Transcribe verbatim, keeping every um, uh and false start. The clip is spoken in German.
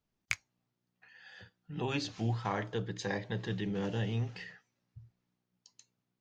Louis Buchalter bezeichnete die Murder Incorporated